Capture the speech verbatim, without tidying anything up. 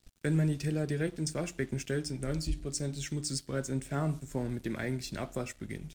Wenn man die Teller direkt ins Waschbecken stellt, sind neunzig Prozent des Schmutzes bereits entfernt, bevor man mit dem eigentlichen Abwasch beginnt.